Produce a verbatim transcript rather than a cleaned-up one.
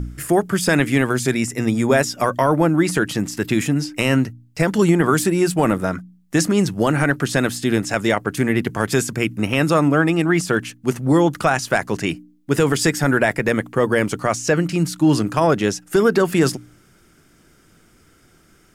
four percent of universities in the U S are R one research institutions, and Temple University is one of them. This means one hundred percent of students have the opportunity to participate in hands-on learning and research with world-class faculty. With over six hundred academic programs across seventeen schools and colleges, Philadelphia's